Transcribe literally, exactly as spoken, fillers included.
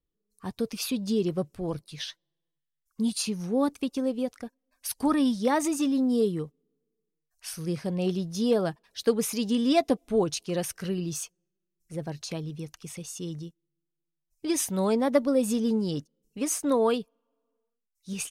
а то ты все дерево портишь». «Ничего», — ответила ветка, — «скоро и я зазеленею». «Слыханное ли дело, чтобы среди лета почки раскрылись?» — заворчали ветки-соседи. «Весной надо было зеленеть, весной». «Если